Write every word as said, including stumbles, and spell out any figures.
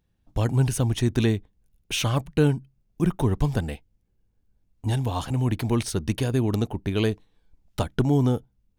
Apartment സമുച്ചയത്തിലെ sharp turn ഒരു കുഴപ്പം തന്നെ. ഞാൻ വാഹനമോടിക്കുമ്പോൾ ശ്രദ്ധിക്കാതെ ഓടുന്ന കുട്ടികളെ തട്ടുമോന്ന്